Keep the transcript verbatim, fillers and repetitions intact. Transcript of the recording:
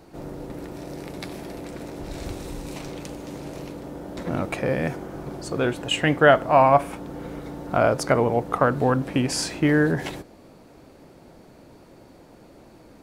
Okay, so there's the shrink wrap off. Uh, it's got a little cardboard piece here.